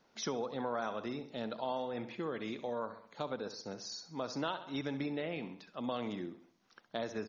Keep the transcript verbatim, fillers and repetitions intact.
Sexual immorality and all impurity or covetousness must not even be named among you, as is